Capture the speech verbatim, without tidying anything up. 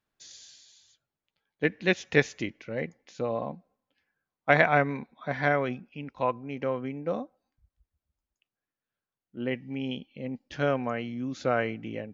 Let, let's test it, right? So I, I'm, I have an incognito window. Let me enter my user I D and